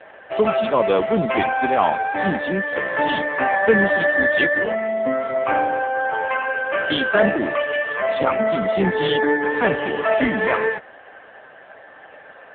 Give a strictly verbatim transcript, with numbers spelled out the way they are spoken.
收集到的问卷资料进行统计，分析出结果。第三步，抢尽先机，探索巨量。